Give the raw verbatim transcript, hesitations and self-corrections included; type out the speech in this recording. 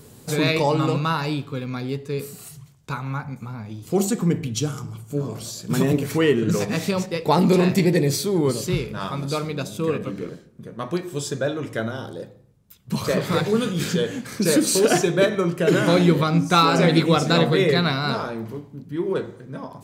sul lei, collo. Ma mai quelle magliette... Ma mai. Forse come pigiama, forse, no. Ma neanche quello. È che un, è, quando cioè, non ti vede nessuno. Sì, no, quando dormi da solo proprio. Ma poi fosse bello il canale. Cioè, uno dice, cioè, fosse bello il canale. Voglio vantarmi cioè, di guardare quel canale. No, in più è, no.